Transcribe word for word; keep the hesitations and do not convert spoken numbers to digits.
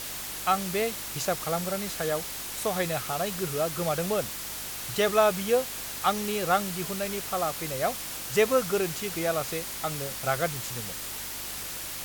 आं बे हिसाब खालामग्रानि सायाव सहायनो हानाय गोहोआ गोमादोंमोन, जेब्ला बियो आंनि रां दिहुन्नायनि फाला फैनायाव जेबो गोरोन्थि गैयालासे आंनो रागा दिन्थिदोंमोन।